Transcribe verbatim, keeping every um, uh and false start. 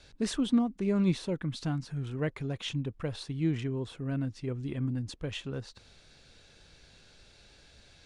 This was not the only circumstance whose recollection depressed the usual serenity of the eminent specialist.